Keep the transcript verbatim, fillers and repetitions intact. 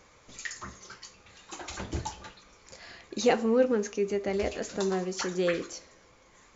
я в мурманске где то лето становится девять